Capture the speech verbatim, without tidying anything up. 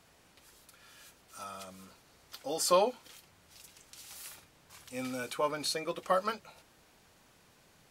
Um, also, in the twelve inch single department,